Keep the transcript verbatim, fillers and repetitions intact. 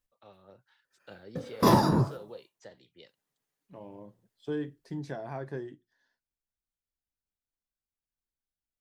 呃呃一些色味在里边。哦，所以听起来它可以